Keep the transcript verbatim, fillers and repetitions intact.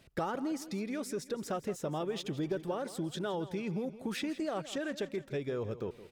કારની stereo system સાથે સમાવિષ્ટ વિગતવાર સૂચનાઓથી હું ખુશીથી આશ્ચર્યચકિત થઈ ગયો હતો.